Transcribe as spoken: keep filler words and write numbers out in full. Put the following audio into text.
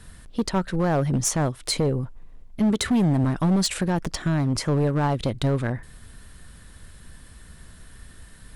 He talked well himself, too. In between them I almost forgot the time till we arrived at Dover.